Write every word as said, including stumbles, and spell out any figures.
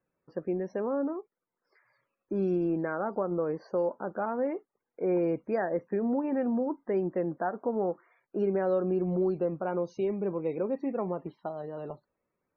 ese fin de semana. Y nada, cuando eso acabe, eh, tía, estoy muy en el mood de intentar como irme a dormir muy temprano siempre, porque creo que estoy traumatizada ya de los